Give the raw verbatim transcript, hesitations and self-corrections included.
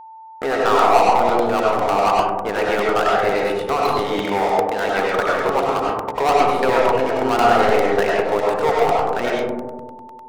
皆さんはこんにちは、こんばんは。柳岡製鉄の シーイーオー 柳岡と申します。ここは日常に困らない経済コーチと申します。